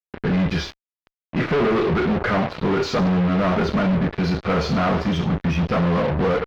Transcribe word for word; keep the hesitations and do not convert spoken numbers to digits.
then you just, you feel a little bit more comfortable at some of them than others, mainly because of personalities or because you've done a lot of work